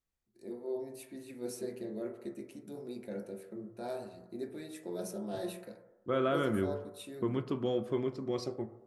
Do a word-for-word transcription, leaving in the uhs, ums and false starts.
Eu vou me despedir de você aqui agora porque tem que ir dormir, cara. Tá ficando tarde. E depois a gente conversa mais, cara. Vai lá, meu Prazer falar amigo. Foi contigo. muito bom, foi muito bom essa